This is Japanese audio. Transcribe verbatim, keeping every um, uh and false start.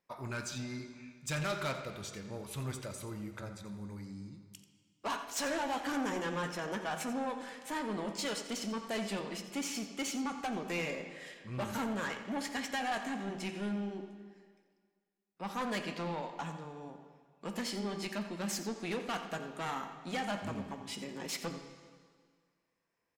同じじゃなかったとしても、その人はそういう感じの物言い？わ、それは分かんないな、まーちゃん。なんかその最後のオチを知ってしまった以上、知って知ってしまったので分かんない、うん、もしかしたら多分自分分かんないけど、あの私の自覚がすごく良かったのか嫌だったのかもしれない、しかも